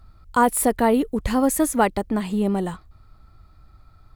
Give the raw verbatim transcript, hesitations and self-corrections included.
आज सकाळी उठावंसंच वाटत नाहीये मला.